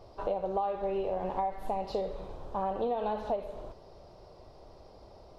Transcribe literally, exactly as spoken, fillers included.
They have a library or an art centre, and you know, a nice place